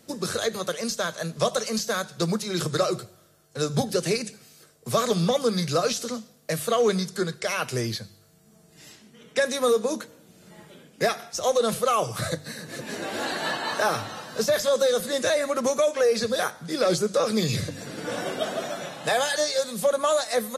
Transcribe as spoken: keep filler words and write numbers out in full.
goed begrijpen wat erin staat. En wat erin staat, dat moeten jullie gebruiken. En dat boek dat heet Waarom mannen niet luisteren en vrouwen niet kunnen kaart lezen. Kent iemand dat boek? Ja, het is altijd een vrouw. Ja, dan zegt ze wel tegen een vriend, hé, hey, je moet het boek ook lezen. Maar ja, die luistert toch niet. Nee, maar voor de mannen, even